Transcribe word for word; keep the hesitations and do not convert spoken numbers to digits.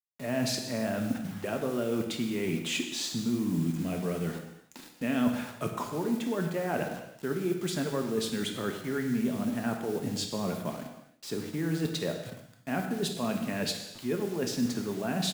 S M O O T H, smooth, my brother. Now, according to our data, thirty-eight percent of our listeners are hearing me on Apple and Spotify. So here's a tip. After this podcast, give a listen to the last